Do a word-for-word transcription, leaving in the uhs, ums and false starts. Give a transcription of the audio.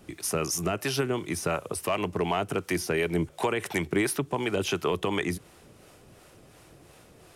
sa znatiželjom i sa stvarno promatrati sa jednim korektnim pristupom i da će o tome iz...